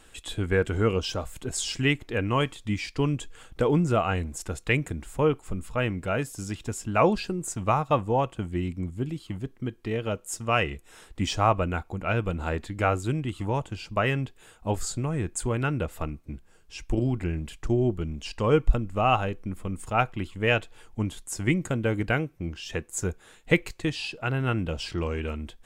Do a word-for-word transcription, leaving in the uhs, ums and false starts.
Werte Hörerschaft, es schlägt erneut die Stund, da unsereins, das denkend Volk von freiem Geiste, sich des Lauschens wahrer Worte wegen willig widmet derer zwei, die Schabernack und Albernheit, gar sündig Worte speiend, aufs Neue zueinander fanden, sprudelnd, tobend, stolpernd Wahrheiten von fraglich Wert und zwinkernder Gedankenschätze, hektisch aneinander schleudernd,